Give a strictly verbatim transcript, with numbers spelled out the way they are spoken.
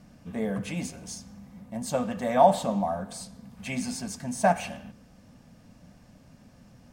bear Jesus. And so the day also marks Jesus' conception.